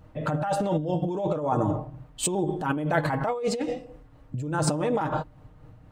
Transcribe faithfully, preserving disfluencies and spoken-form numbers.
ખટાશનો મોહ પૂરો કરવાનો. શું ટામેટા ખાટા હોય છે? જૂના સમયમાં